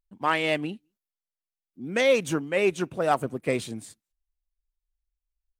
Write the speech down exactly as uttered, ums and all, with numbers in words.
Miami. Major, major playoff implications.